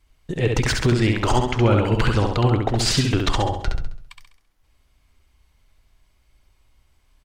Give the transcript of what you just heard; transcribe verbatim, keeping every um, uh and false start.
est exposée une grande toile représentant le Concile de Trente.